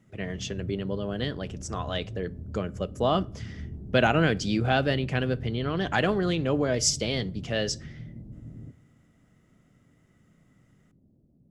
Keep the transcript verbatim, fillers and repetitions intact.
Panarin shouldn't have been able to win it. Like, it's not like they're going flip-flop. But I don't know. Do you have any kind of opinion on it? I don't really know where I stand because